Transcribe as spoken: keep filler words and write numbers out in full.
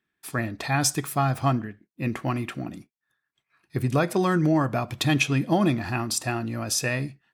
Frantastic five hundred in twenty twenty. If you'd like to learn more about potentially owning a Houndstown U S A,